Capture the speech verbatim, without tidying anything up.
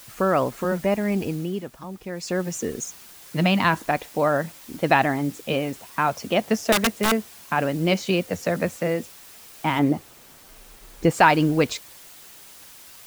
referral for a veteran in need of home care services? The main aspect for the veterans is how to get the services, how to initiate the services, and deciding which